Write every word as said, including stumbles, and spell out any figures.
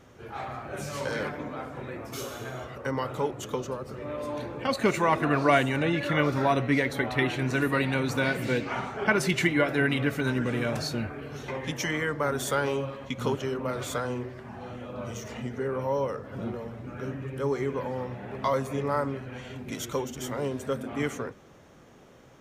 And my coach, Coach Rocker. How's Coach Rocker been riding you? I know you came in with a lot of big expectations. Everybody knows that, but how does he treat you out there any different than anybody else? And he treats everybody the same. He coaches everybody the same. He's, he's very hard, you know. They, they were able to um, always the lineman gets coached the same. It's nothing different.